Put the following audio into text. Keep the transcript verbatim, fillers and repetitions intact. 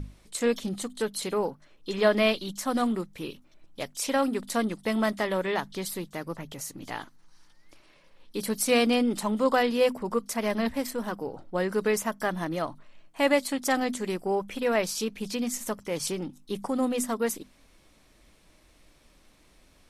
수출 긴축 조치로 일 년에 이천억 루피, 약 칠억 육천육백만 달러를 아낄 수 있다고 밝혔습니다. 이 조치에는 정부 관리의 고급 차량을 회수하고 월급을 삭감하며 해외 출장을 줄이고 필요할 시 비즈니스석 대신 이코노미석을